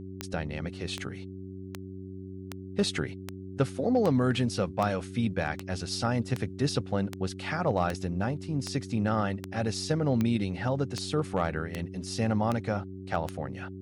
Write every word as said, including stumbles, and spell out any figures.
Dynamic history. History. The formal emergence of biofeedback as a scientific discipline was catalyzed in nineteen sixty-nine at a seminal meeting held at the Surfrider Inn in Santa Monica, California.